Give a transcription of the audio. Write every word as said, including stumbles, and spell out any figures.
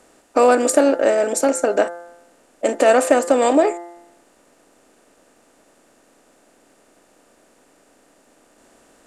هو المسل... آه، المسلسل ده، انت تعرفي عصام عمر؟